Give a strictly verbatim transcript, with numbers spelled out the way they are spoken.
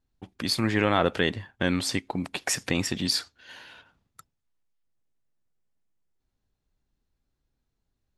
Isso não gerou nada pra ele. Eu não sei como, o que que você pensa disso.